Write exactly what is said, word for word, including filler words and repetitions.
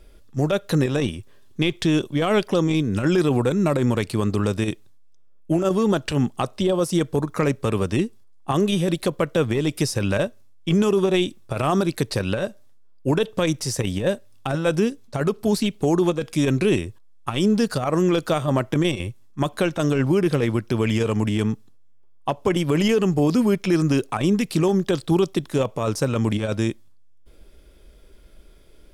முடக்க நிலை நேற்று வியாழக்கிழமை நள்ளிரவுடன் நடைமுறைக்கு வந்துள்ளது. உணவு மற்றும் அத்தியாவசிய பொருட்களை பெறுவது, அங்கீகரிக்கப்பட்ட வேலைக்கு செல்ல, இன்னொருவரை பராமரிக்கச் செல்ல, உடற்பயிற்சி செய்ய அல்லது தடுப்பூசி போடுவதற்கு என்று ஐந்து காரணங்களுக்காக மட்டுமே மக்கள் தங்கள் வீடுகளை விட்டு வெளியேற முடியும். அப்படி வெளியேறும் போது வீட்டிலிருந்து ஐந்து கிலோமீட்டர் தூரத்திற்கு அப்பால் செல்ல முடியாது.